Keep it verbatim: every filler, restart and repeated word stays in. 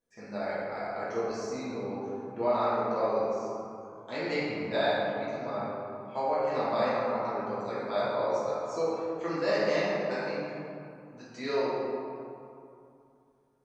and I, I, I drove a single to one hundred dollars. I'm making that. Waiting, Mario. How what can I buy now for one hundred dollars? I can buy a lot of stuff. So from that end, I think the deal